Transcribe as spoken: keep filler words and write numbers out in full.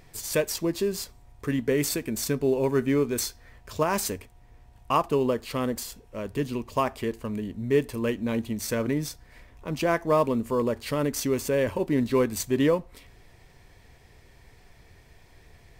Set switches, pretty basic and simple overview of this classic optoelectronics uh, digital clock kit from the mid to late nineteen seventies. I'm Jack Roblin for Electronics U S A. I hope you enjoyed this video.